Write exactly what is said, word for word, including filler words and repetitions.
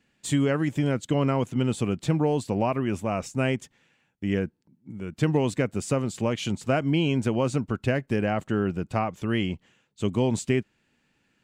to everything that's going on with the Minnesota Timberwolves. The lottery was last night. The uh, the Timberwolves got the seventh selection, so that means it wasn't protected after the top three. So Golden State